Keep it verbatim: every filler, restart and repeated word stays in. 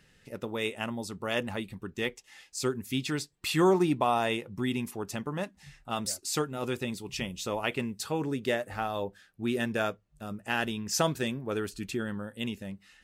at the way animals are bred and how you can predict certain features purely by breeding for temperament. Um, yeah. Certain other things will change. So I can totally get how we end up um, adding something, whether it's deuterium or anything,